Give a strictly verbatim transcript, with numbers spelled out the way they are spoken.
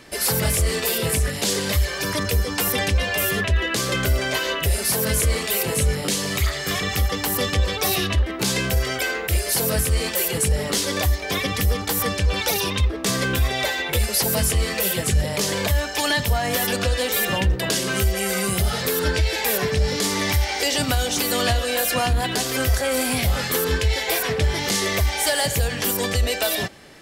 Pour l'incroyable code suivant ton délire. Et je marchais dans la rue un soir à pas feutré. Seul à seul je comptais mes pas.